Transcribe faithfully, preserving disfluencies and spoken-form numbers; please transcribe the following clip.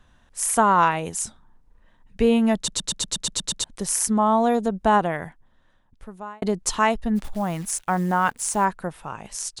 Size. Being a the smaller the better, provided type and points are not sacrificed.